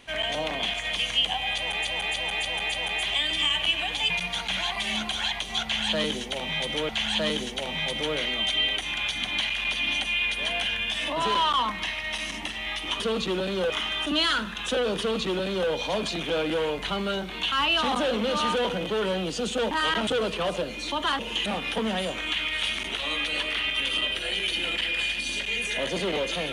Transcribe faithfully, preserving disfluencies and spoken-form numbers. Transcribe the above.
Oh.塞鲁哇，好多塞鲁哇，好多人哦。哇！周杰伦有怎么样？这个周杰伦有好几个，有他们，还有，其实这里面其实有很多人。你是说我刚做了调整？我把啊，后面还有。哦，这是我唱的。